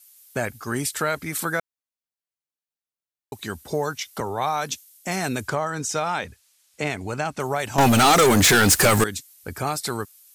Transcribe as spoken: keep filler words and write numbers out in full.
That grease trap you forgot? Your porch, garage, and the car inside. And without the right home and auto insurance coverage, the cost to repair